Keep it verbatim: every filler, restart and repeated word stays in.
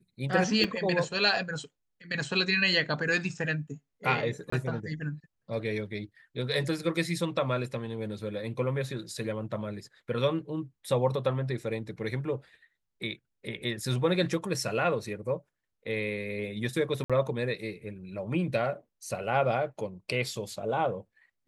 Ah, sí, Interesante en, en como... Venezuela, en Venezuela, en Venezuela tienen hallaca, pero es diferente, Ah, es, eh, es bastante diferente. diferente. Ok, ok. Yo- Entonces creo que sí son tamales también en Venezuela. En Colombia se, se llaman tamales, pero dan un sabor totalmente diferente. Por ejemplo, eh, eh, eh, se supone que el chocolo es salado, ¿cierto? Eh, yo estoy acostumbrado a comer eh, el- la huminta salada con queso salado.